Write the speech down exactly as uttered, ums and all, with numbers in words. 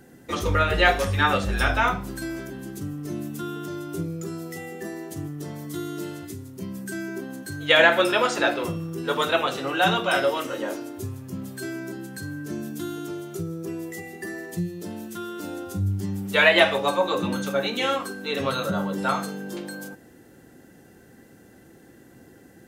Hemos comprado ya cocinados en lata. Y ahora pondremos el atún. Lo pondremos en un lado para luego enrollar. Y ahora ya poco a poco, con mucho cariño, le iremos dando la vuelta.